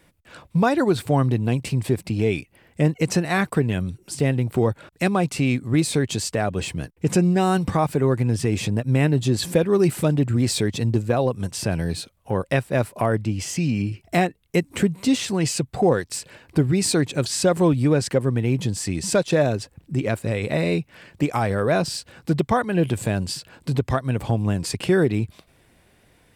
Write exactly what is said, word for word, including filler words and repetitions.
MITRE was formed in nineteen fifty-eight, and it's an acronym standing for M I T Research Establishment. It's a nonprofit organization that manages federally funded research and development centers, or F F R D C, and it traditionally supports the research of several U S government agencies, such as the F A A, the I R S, the Department of Defense, the Department of Homeland Security,